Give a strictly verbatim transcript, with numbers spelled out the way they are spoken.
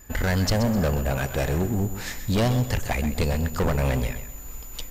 rancangan undang-undang atau R U U yang terkait dengan kewenangannya.